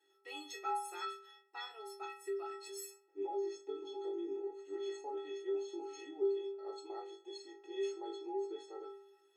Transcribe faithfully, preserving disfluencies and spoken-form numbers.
tem de passar para os participantes. Nós estamos no caminho novo. De hoje de fora região surgiu ali, às margens desse trecho mais novo da estrada